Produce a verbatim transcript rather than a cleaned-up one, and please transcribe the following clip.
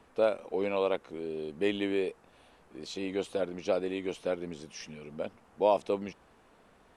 da oyun olarak belli bir şeyi gösterdi, mücadeleyi gösterdiğimizi düşünüyorum ben. Bu hafta